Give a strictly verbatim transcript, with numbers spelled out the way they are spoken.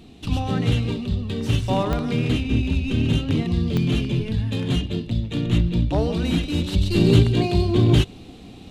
Morning for a million years. Only each evening